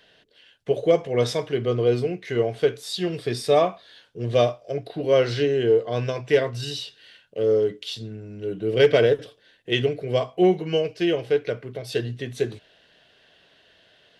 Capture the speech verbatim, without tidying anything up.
Pourquoi? Pour la simple et bonne raison qu'en fait, si on fait ça, on va encourager, heu, un interdit, heu, qui ne devrait pas l'être et donc on va augmenter, en fait, la potentialité de cette